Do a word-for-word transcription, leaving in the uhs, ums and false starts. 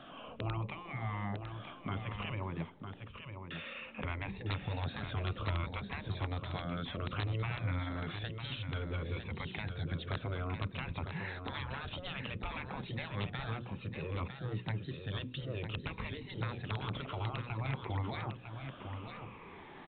On l'entend euh, s'exprimer, on va dire. s'exprimer, on va dire. Eh ben, merci de répondre aussi sur notre thème, sur notre, sur notre animal euh, fétiche de, de, de ce podcast, Petit Poisson derrière le podcast. Donc on a fini avec les pommes inconsidères, on rappelle, hein, c'était leur signe distinctif, c'est l'épine, qui est pas très visible, hein, c'est vraiment un truc qu'on va vraiment savoir pour le voir.